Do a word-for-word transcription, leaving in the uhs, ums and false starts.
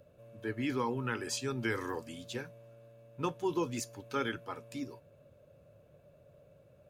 Debido a una lesión de rodilla, no pudo disputar el partido.